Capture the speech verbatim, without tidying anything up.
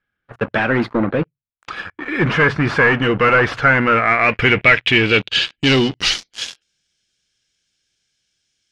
the better he's going to be. Interesting you say, you know, about ice time. I'll put it back to you that, you know,